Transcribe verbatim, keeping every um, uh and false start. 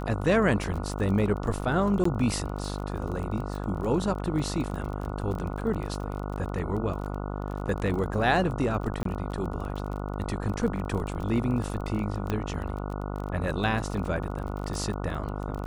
At their entrance, they made a profound obeisance to the ladies, who rose up to receive them and told them courteously that they were welcome, that they were glad of the opportunity to oblige them, and to contribute towards relieving the fatigues of their journey, and at last invited them to sit down with them